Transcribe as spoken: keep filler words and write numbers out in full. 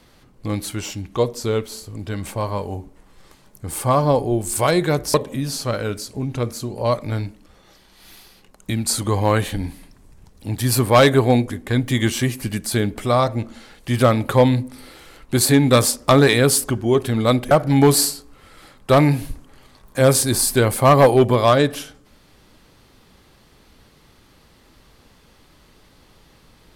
sondern zwischen Gott selbst und dem Pharao. Der Pharao weigert sich, Gott Israels unterzuordnen, ihm zu gehorchen. Und diese Weigerung, ihr kennt die Geschichte, die zehn Plagen, die dann kommen, bis hin, dass alle Erstgeburt im Land erben muss. Dann erst ist der Pharao bereit,